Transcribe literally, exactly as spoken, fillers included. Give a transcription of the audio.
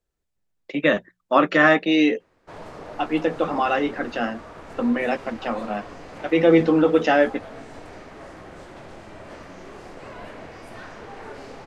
ठीक है। और क्या है कि अभी तक तो हमारा ही खर्चा है, तो मेरा खर्चा हो रहा है। कभी कभी तुम लोग को चाय